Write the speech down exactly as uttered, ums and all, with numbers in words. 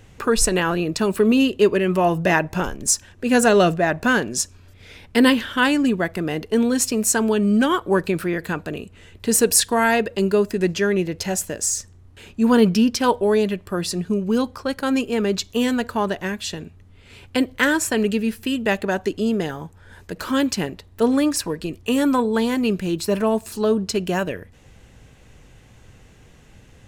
personality and tone. For me, it would involve bad puns because I love bad puns. And I highly recommend enlisting someone not working for your company to subscribe and go through the journey to test this. You want a detail-oriented person who will click on the image and the call to action. And ask them to give you feedback about the email, the content, the links working, and the landing page, that it all flowed together.